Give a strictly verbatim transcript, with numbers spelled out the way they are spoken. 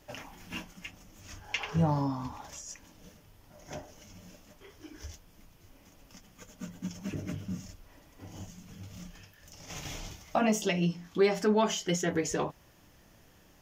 Yes. Honestly, we have to wash this every so often.